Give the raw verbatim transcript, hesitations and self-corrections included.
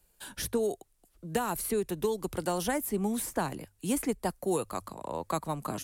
что да, все это долго продолжается, и мы устали. Есть ли такое, как, как вам кажется?